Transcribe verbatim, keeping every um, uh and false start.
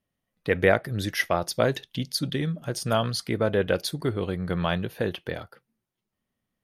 Der Berg im Südschwarzwald dient zudem als Namensgeber der dazugehörigen Gemeinde Feldberg.